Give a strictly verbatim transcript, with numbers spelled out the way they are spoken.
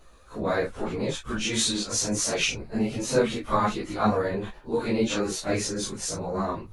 way of putting it, produces a sensation, and the Conservative Party at the other end look in each other's faces with some alarm.